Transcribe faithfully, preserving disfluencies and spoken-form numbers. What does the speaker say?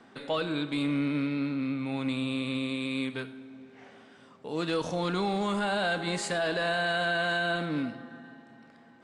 قلب منيب ادخلوها بسلام